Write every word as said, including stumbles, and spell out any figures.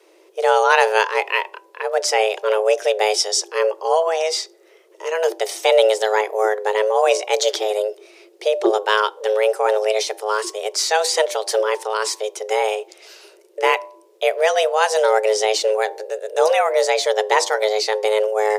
You know, a lot of, uh, I, I, I would say on a weekly basis, I'm always, I don't know if defending is the right word, but I'm always educating people about the Marine Corps and the leadership philosophy. It's so central to my philosophy today that it really was an organization where, the, the only organization or the best organization I've been in where